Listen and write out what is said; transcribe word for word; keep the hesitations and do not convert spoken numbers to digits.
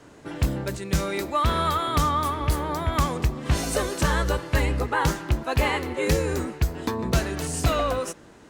But you know you won't. Sometimes I think about forgetting you.